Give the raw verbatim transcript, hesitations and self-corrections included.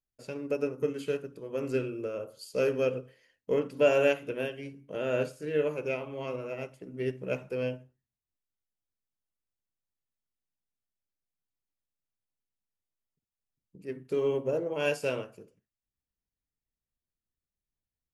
عشان بدل كل شوية كنت بنزل آه، في السايبر. قلت بقى رايح دماغي، آه، اشتري واحد يا عم وانا قاعد في البيت مريح دماغي. جبته بقاله معايا سنة كده.